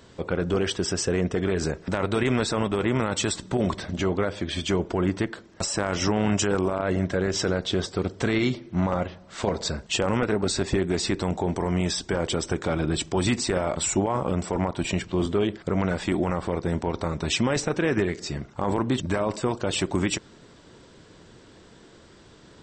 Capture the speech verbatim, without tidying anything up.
care dorește să se reintegreze. Dar dorim noi sau nu dorim, în acest punct geografic și geopolitic se ajunge la interesele acestor trei mari forțe. Și anume trebuie să fie găsit un compromis pe această cale. Deci poziția S U A în formatul cinci plus doi rămâne a fi una foarte importantă. Și mai este a treia direcție. Am vorbit de altfel ca și cu vice